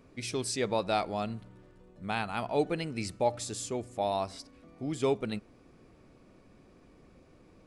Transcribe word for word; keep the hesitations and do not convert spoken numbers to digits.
We shall see about that one. Man, I'm opening these boxes so fast. Who's opening?